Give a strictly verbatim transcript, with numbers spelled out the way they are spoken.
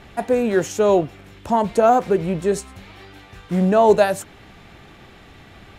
happy, you're so pumped up, but you just, you know that's